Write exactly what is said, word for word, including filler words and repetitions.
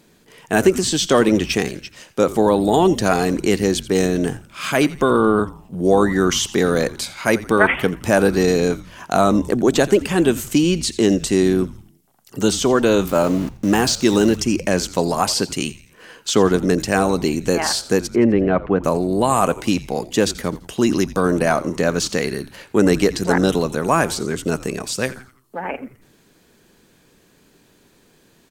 And I think this is starting to change. But for a long time, it has been hyper warrior spirit, hyper competitive, um, which I think kind of feeds into the sort of um, masculinity as velocity sort of mentality that's yeah. that's ending up with a lot of people just completely burned out and devastated when they get to the right. middle of their lives and there's nothing else there. Right.